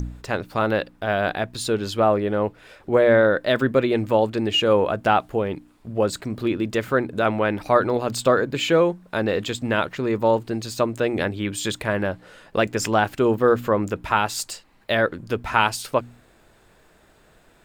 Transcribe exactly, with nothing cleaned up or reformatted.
tenth Planet uh, episode as well, you know, where everybody involved in the show at that point was completely different than when Hartnell had started the show, and it just naturally evolved into something, and he was just kind of like this leftover from the past, er- the past fuck